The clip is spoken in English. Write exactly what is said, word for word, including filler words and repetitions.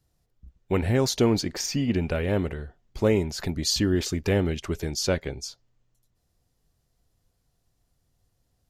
When hailstones exceed in diameter, planes can be seriously damaged within seconds.